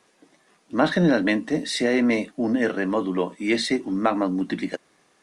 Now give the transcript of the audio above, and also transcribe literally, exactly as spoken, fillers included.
Más generalmente, sea M un R módulo y S un magma multiplicador.